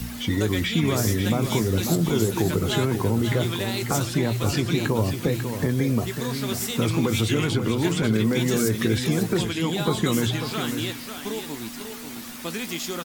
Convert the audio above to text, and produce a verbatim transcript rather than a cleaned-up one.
Shigeru Ishiba en el marco de la Cumbre de Cooperación Económica Asia-Pacífico A P E C en Lima. Las conversaciones se producen en medio de crecientes preocupaciones